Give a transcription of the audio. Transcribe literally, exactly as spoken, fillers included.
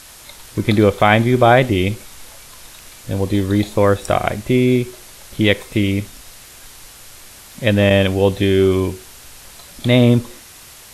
we can do a find view by I D, and we'll do resource.id, txt, and then we'll do name,